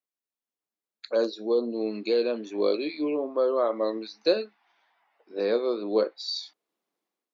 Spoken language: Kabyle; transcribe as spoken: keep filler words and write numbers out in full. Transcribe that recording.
Azwel n wungal amezwaru i yura umaru Ɛmer Mezdad d yiḍ d wass.